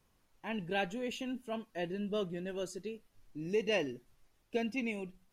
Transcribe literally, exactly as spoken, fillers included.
And graduation from Edinburgh University, Liddell continued